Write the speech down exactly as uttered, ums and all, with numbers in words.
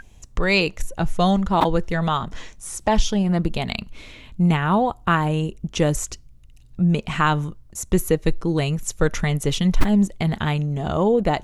breaks a phone call with your mom, especially in the beginning. Now I just have specific lengths for transition times, and I know that